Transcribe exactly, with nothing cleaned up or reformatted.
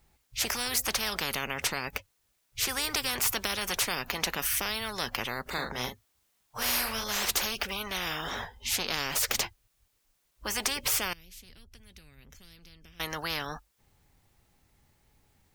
She closed the tailgate on her truck. She leaned against the bed of the truck and took a final look at her apartment. "Where will life take me now?" she asked. With a deep sigh, she opened the door and climbed in behind the wheel.